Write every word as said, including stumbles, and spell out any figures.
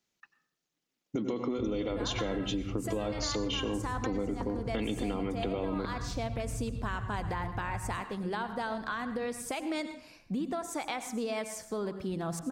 The booklet laid out a strategy for Black social, political, and economic development. At syempre si Papa Dan para sa ating Love Down Under segment dito sa S B S Filipinos.